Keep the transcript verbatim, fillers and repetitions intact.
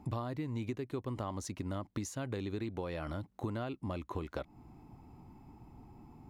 ഭാര്യ നികിതയ്ക്കൊപ്പം താമസിക്കുന്ന pizza delivery ബോയാണ് Kunal Malkholkar.